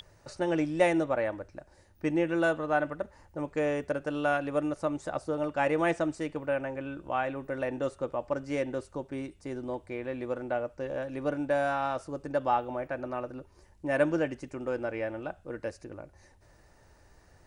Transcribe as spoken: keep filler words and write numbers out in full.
പ്രശ്നങ്ങളില്ല എന്ന് പറയാൻ പറ്റില്ല. പിന്നീടുള്ള പ്രധാനപ്പെട്ട നമുക്ക് ഇത്തരത്തിലുള്ള ലിവറിന് സംശ അസുഖങ്ങൾ കാര്യമായി സംശയിക്കപ്പെടുകയാണെങ്കിൽ വായിലോട്ടുള്ള എൻഡോസ്കോപ്പി, അപ്പർ ജി എൻഡോസ്കോപ്പി ചെയ്ത് നോക്കിയാൽ ലിവറിൻ്റെ അകത്ത് ലിവറിൻ്റെ അസുഖത്തിൻ്റെ ഭാഗമായിട്ട് അന്നനാളത്തിൽ ഞരമ്പ് തടിച്ചിട്ടുണ്ടോ എന്നറിയാനുള്ള ഒരു ടെസ്റ്റുകളാണ്.